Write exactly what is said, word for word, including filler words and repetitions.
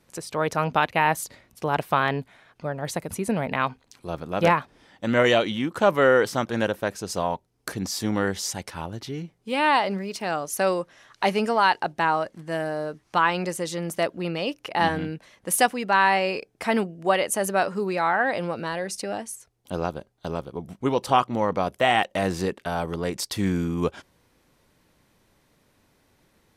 It's a storytelling podcast. It's a lot of fun. We're in our second season right now. Love it, love yeah. it. And Marielle, you cover something that affects us all, consumer psychology? Yeah, in retail. So I think a lot about the buying decisions that we make, um, mm-hmm. the stuff we buy, kind of what it says about who we are and what matters to us. I love it. I love it. We will talk more about that as it uh, relates to